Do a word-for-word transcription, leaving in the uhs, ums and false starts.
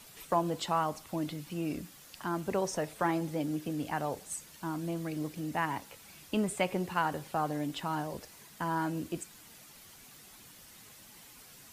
from the child's point of view, um, but also framed then within the adult's um, memory looking back. In the second part of Father and Child, um, it's